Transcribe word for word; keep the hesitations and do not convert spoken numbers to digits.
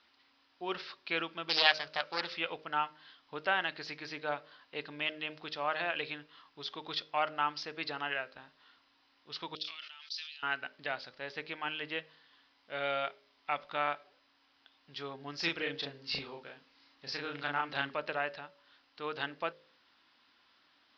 उर्फ के रूप में भी लिया सकता है। उर्फ या उपनाम होता है ना, किसी किसी का एक मेन नेम कुछ और है लेकिन उसको कुछ और नाम से भी जाना जाता है, उसको कुछ और नाम से भी जाना जा सकता है। जैसे कि मान लीजिए आपका जो मुंशी प्रेमचंद जी हो गए, जैसे कि उनका नाम धनपत राय था, तो धनपत